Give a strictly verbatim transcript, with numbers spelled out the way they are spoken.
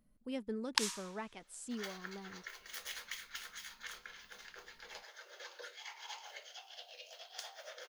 We have been looking for a wreck at sea or on land.